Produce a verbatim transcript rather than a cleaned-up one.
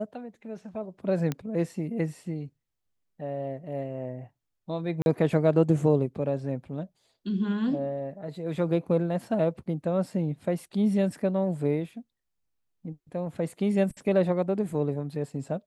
Exatamente o que você falou. Por exemplo, esse, esse é, é, um amigo meu que é jogador de vôlei, por exemplo, né? Uhum. É, a gen- eu joguei com ele nessa época, então assim, faz quinze anos que eu não o vejo. Então faz quinze anos que ele é jogador de vôlei, vamos dizer assim, sabe?